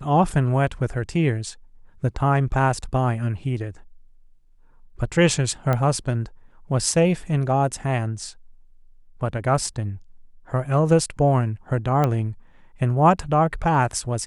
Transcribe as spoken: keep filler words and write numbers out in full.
often wet with her tears, the time passed by unheeded. Patricius, her husband, was safe in God's hands. But Augustine, her eldest born, her darling, in what dark paths was